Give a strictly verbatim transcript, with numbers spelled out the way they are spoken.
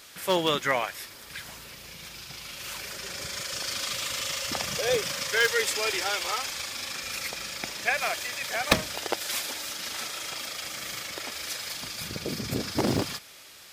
four-wheel drive. Hey, very, very slowly home, huh? Panel, easy panel.